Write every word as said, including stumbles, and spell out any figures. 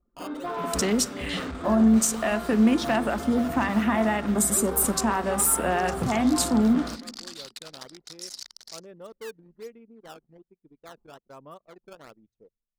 Und äh, für mich war es auf jeden Fall ein Highlight und das ist jetzt totales äh, Fantum. અને ન તો બીજેડીની રાજનૈતિક વિકાસ યાત્રામાં અડચણ આવી છે.